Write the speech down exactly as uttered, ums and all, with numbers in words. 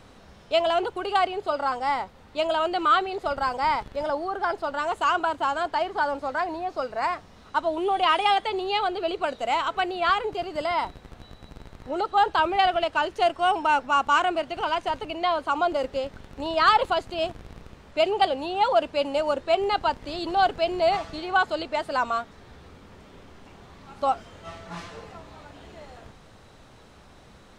எங்களை வந்து குடிகாரின்னு சொல்றாங்க, எங்களை வந்து மாமின்னு சொல்றாங்க, எங்களை ஊர்கான்னு சொல்றாங்க, சாம்பார் சாதம் தயிர் சாதம்னு சொல்றாங்க. நீயே சொல்ற, அப்ப உன்னுடைய அடையாளத்தை நீயே வந்து வெளிப்படுத்துற. அப்ப நீ யாருன்னு தெரியுதுல? உனக்கும் தமிழர்களுடைய கல்ச்சருக்கும் பாரம்பரியத்துக்கும் கலாச்சாரத்துக்கு என்ன சம்மந்தம் இருக்கு? நீ யாரு ஃபர்ஸ்ட்? பெண்கள், நீயே ஒரு பெண்ணு, ஒரு பெண்ணை பத்தி இன்னொரு பெண்ணு இழிவா சொல்லி பேசலாமா?